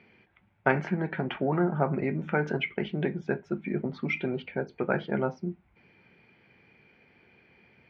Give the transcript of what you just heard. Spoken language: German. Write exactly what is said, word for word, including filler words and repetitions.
Einzelne Kantone haben ebenfalls entsprechende Gesetze für ihren Zuständigkeitsbereich erlassen.